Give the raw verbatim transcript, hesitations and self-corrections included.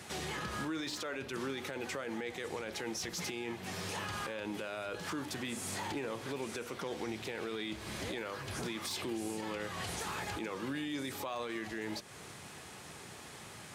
really started to really kind of try and make it when I turned sixteen, and uh, proved to be, you know, a little difficult when you can't really, you know, leave school or, you know, really follow your dreams.